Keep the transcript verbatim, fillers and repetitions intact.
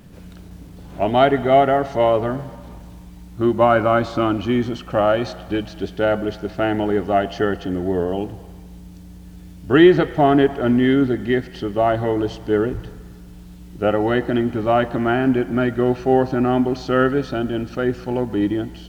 Almighty God, our Father, who by thy Son Jesus Christ didst establish the family of thy church in the world, breathe upon it anew the gifts of thy Holy Spirit, that awakening to thy command it may go forth in humble service and in faithful obedience,